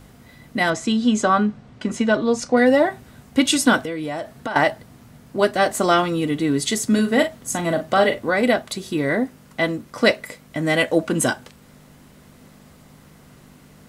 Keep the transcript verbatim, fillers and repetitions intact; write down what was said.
Now see, he's on, can see that little square there? Picture's not there yet, but what that's allowing you to do is just move it. So I'm going to butt it right up to here and click, and then it opens up.